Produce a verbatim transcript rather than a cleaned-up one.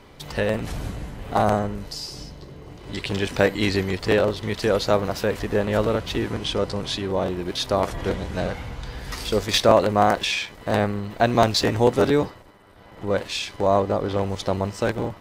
ten, and you can just pick easy mutators. Mutators haven't affected any other achievements, so I don't see why they would start doing it now. So if you start the match, um, in my Insane Horde video, which, wow, that was almost a month ago,